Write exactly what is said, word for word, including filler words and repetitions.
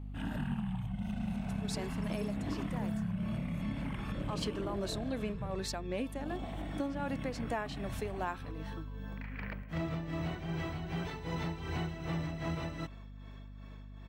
tachtig procent van de elektriciteit. Als je de landen zonder windmolens zou meetellen, dan zou dit percentage nog veel lager liggen.